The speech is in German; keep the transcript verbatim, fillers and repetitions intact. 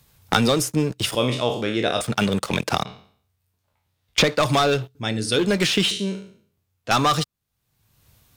Ansonsten, ich freue mich auch über jede Art von anderen Kommentaren. Checkt auch mal meine Söldnergeschichten. Da mache ich